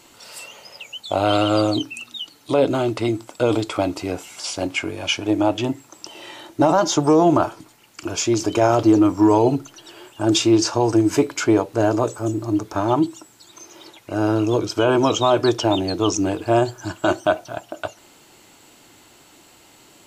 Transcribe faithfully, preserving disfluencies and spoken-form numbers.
Um, late nineteenth, early twentieth century, I should imagine. Now that's Roma. She's the guardian of Rome, and she's holding victory up there, look, on, on the palm. Uh, looks very much like Britannia, doesn't it, eh?